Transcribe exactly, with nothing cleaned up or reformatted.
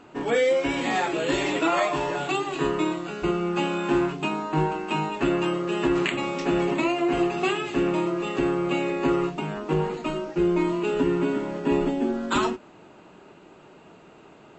Way yeah, but it ain't right.